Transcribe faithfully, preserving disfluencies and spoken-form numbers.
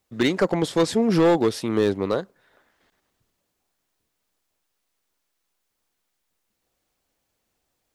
brinca como se fosse um jogo, assim mesmo, né?